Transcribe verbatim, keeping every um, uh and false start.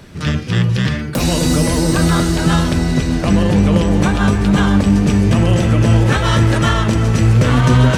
Come on, come on, come on, come on, come on, come on, come on, come on, come on, come on, come on, come on.